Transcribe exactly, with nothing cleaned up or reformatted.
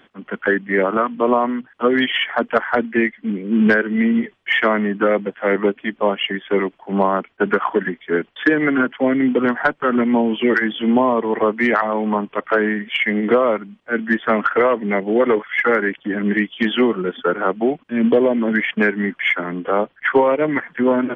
منطقەی دیالە، بەڵام ئەویش هەتا حدێک نەرمی پیشانیدا بە تایبەتی باشی سەرۆکومار تەدەخلی کرد. سێ من ئەتوانین بڵێم حتا لە مەوزوعی زومار و ڕەبیعە و منطقەی شنگار هەربیسان خراپ نەبوو، لەو فشارێکی ئەمریکی زۆر لەسەر هەبوو، بەڵام ئەویش نەرمی پیشاندا. چوارەم احتیوانە